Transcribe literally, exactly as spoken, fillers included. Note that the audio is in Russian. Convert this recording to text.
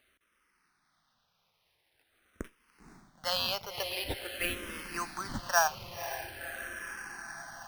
Да и эту табличку ты ее быстро.